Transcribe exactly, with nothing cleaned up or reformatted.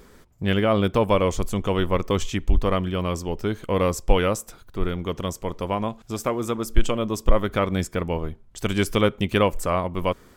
nielegalny towar o szacunkowej wartości półtora miliona złotych oraz pojazd, którym go transportowano, zostały zabezpieczone do sprawy karnej skarbowej. czterdziestoletni kierowca, obywatel